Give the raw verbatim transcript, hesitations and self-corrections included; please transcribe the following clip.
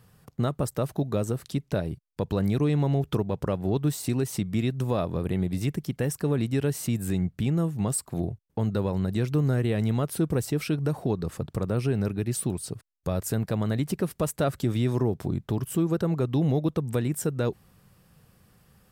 на поставку газа в Китай по планируемому трубопроводу «Сила Сибири-два» во время визита китайского лидера Си Цзиньпина в Москву. Он давал надежду на реанимацию просевших доходов от продажи энергоресурсов. По оценкам аналитиков, поставки в Европу и Турцию в этом году могут обвалиться до